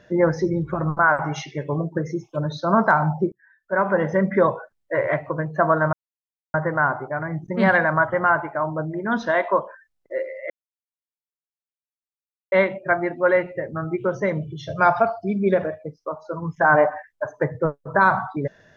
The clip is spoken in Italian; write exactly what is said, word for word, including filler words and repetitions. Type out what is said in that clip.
degli ausili informatici che comunque esistono e sono tanti, però per esempio, eh, ecco, pensavo alla matematica, no? Insegnare mm. la matematica a un bambino cieco eh, è, tra virgolette, non dico semplice, ma fattibile, perché si possono usare l'aspetto tattile,